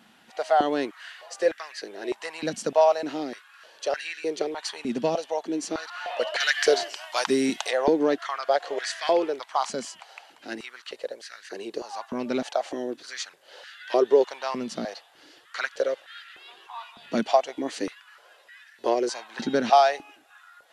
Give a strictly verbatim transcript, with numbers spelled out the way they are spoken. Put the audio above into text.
the far wing, still bouncing, and he, then he lets the ball in high. John Healy and John McSweeney. The ball is broken inside, but collected by the Éire Óg right cornerback, who is fouled in the process, and he will kick it himself, and he does, up around the left half forward position. Ball broken down inside, collected up by Patrick Murphy. Ball is a little bit high,